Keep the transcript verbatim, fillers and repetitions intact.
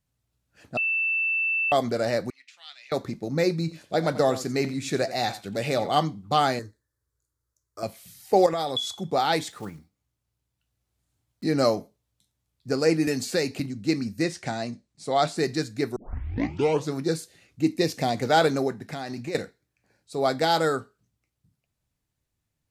Now, the problem that I have when you're trying to help people, maybe, like my daughter said, maybe you should have asked her. But hell, I'm buying a four dollar scoop of ice cream. You know, the lady didn't say, can you give me this kind? So I said, just give her. My daughter said, well, just get this kind, because I didn't know what the kind to get her. So I got her